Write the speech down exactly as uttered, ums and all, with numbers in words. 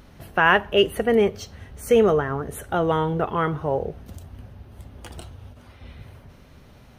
five eighths of an inch seam allowance along the armhole.